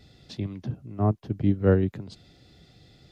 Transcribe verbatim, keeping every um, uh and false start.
seemed not to be very concerned.